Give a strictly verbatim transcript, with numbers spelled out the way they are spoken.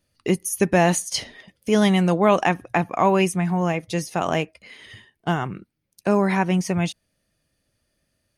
it's the best feeling in the world. I've, I've always my whole life just felt like, um, oh, we're having so much